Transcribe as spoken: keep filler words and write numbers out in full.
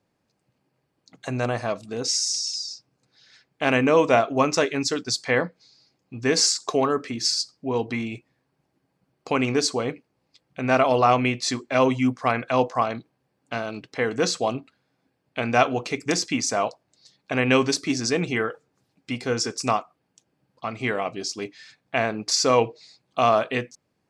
And then I have this. And I know that once I insert this pair, this corner piece will be pointing this way, and that'll allow me to L U prime L prime and pair this one, and that will kick this piece out. And I know this piece is in here because it's not on here, obviously. And so uh, it